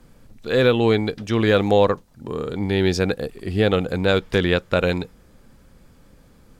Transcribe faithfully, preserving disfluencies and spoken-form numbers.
Eilen luin Julianne Moore-nimisen hienon näyttelijättären